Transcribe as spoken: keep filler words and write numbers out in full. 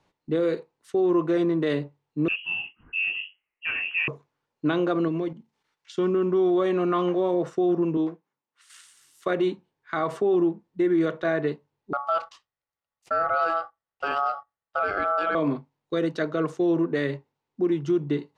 nde fowru gayni nde nangam no moƴƴi. Sondu ndu wayno nangowo fowru ndu fadi ha fowru deɓi yottade koyɗe caggal fowru ɗe ɓuri judde.